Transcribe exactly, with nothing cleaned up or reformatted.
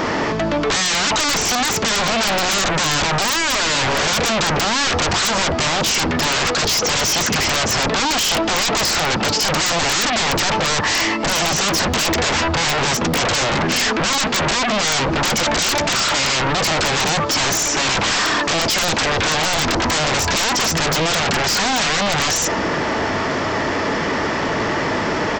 ممكن السينس половина миллиарда рублей в этом году подходит получит в качестве российской финансовой помощи, и в этой сумме почти два миллиарда идет на реализацию проектов по инвестпрограмме. Более подробно об этих проектах будем говорить с начальником управления капитального строительства Демиром Промысовым. Он у нас.